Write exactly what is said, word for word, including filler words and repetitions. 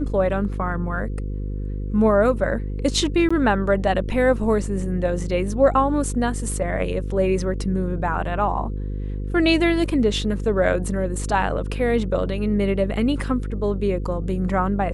employed on farm work. Moreover, it should be remembered that a pair of horses in those days were almost necessary if ladies were to move about at all, for neither the condition of the roads nor the style of carriage building admitted of any comfortable vehicle being drawn by